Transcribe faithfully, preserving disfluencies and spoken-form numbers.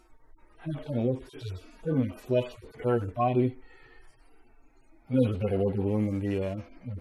Kind of look just bringing flesh to the curved body. There's a better wiggle room in the, uh, in the